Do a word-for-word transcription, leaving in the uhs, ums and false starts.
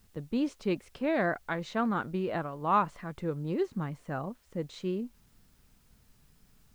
"The beast takes care I shall not be at a loss how to amuse myself," said she.